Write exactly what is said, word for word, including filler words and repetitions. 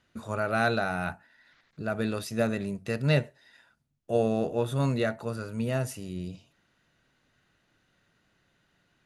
mejorará la, la velocidad del internet. O, o son ya cosas mías y...